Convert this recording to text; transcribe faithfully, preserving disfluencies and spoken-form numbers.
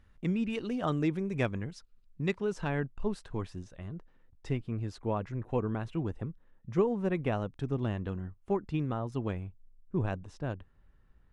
Immediately on leaving the governor's, Nicholas hired post horses and, taking his squadron quartermaster with him, drove at a gallop to the landowner fourteen miles away, who had the stud.